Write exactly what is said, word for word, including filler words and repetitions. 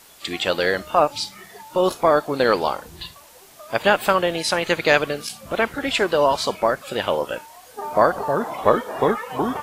to each other, and pups both bark when they're alarmed. I've not found any scientific evidence, but I'm pretty sure they'll also bark for the hell of it. Bark, bark, bark, bark, bark.